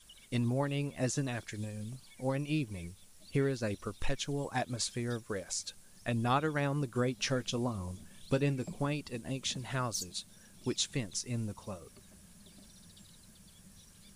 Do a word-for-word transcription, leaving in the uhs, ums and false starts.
In morning as in afternoon, or in evening, here is a perpetual atmosphere of rest, and not around the great church alone, but in the quaint and ancient houses which fence in the close.